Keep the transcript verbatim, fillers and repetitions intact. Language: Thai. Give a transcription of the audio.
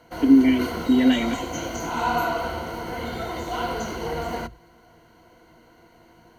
เป็นไงมีอะไรวะ